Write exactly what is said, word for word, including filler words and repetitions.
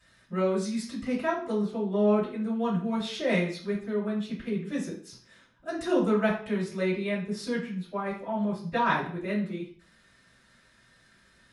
Rose used to take out the little lord in the one-horse chaise with her when she paid visits, until the rector's lady and the surgeon's wife almost died with envy.